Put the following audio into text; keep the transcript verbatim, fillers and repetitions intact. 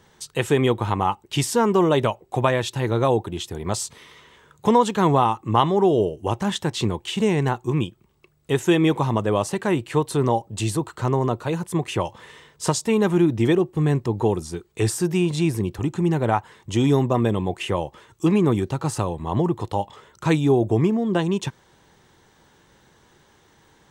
エフエム 横浜キス&ライド、小林大賀がお送りしております。この時間は守ろう私たちの綺麗な海。 エフエム 横浜では世界共通の持続可能な開発目標サステイナブルディベロップメントゴールズ エスディージーズ に取り組みながら、じゅうよんばんめの目標、海の豊かさを守ること、海洋ゴミ問題に着